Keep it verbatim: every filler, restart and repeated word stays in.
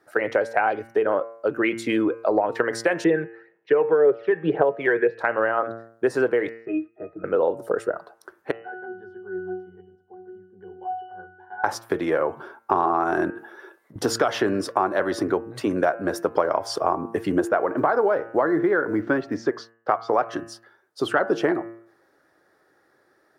franchise tag if they don't agree to a long-term extension. Joe Burrow should be healthier this time around. This is a very safe pick in the middle of the first round. Hey, I don't disagree on my T. Higgins point, but you can go watch our past video on discussions on every single team that missed the playoffs, um, if you missed that one. And by the way, while you're here and we finish these six top selections, subscribe to the channel.